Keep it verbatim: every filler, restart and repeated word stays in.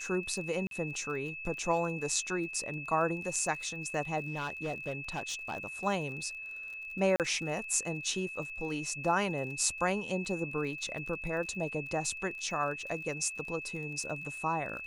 troops of infantry patrolling the streets and guarding the sections that had not yet been touched by the flames, Mayor Schmitz and Chief of Police Dinan sprang into the breach and prepared to make a desperate charge against the platoons of the fire.